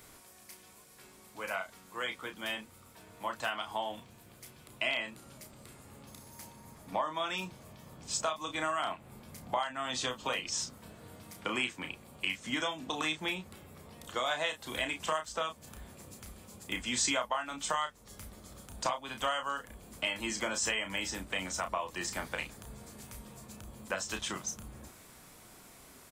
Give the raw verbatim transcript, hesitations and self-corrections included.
with a great equipment, more time at home, and more money. Stop looking around. Bar None is your place. Believe me. If you don't believe me, go ahead to any truck stop. If you see a Bar None truck, talk with the driver, and he's gonna say amazing things about this company. That's the truth.